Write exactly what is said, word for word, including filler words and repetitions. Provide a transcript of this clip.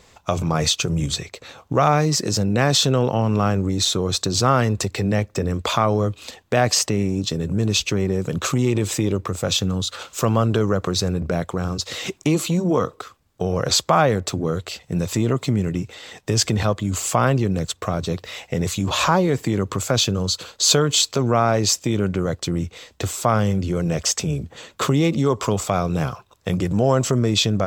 of Maestro Music. Rise is a national online resource designed to connect and empower backstage and administrative and creative theater professionals from underrepresented backgrounds. If you work or aspire to work in the theater community, this can help you find your next project. And if you hire theater professionals, search the Rise Theater Directory to find your next team. Create your profile now and get more information by